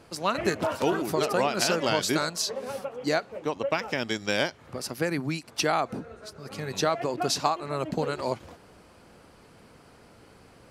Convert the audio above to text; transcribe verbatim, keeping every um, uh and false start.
Has landed. Oh, first time right in the southpaw stance. Yep. Got the backhand in there. But it's a very weak jab. It's not the kind of jab that'll dishearten an opponent or